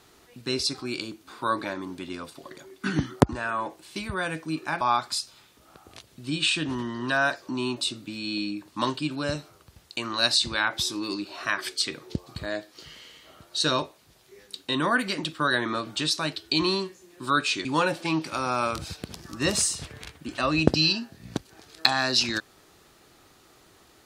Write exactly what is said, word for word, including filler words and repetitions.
basically a programming video for you. Now, theoretically, out of the box, these should not need to be monkeyed with unless you absolutely have to, okay? So, in order to get into programming mode, just like any virtue, you want to think of this, the L E D, as your